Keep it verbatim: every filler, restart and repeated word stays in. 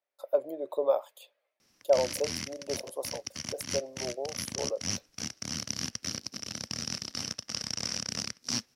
avenue de Comarque, quarante-sept mille deux cent soixante, Castelmoron-sur-Lot.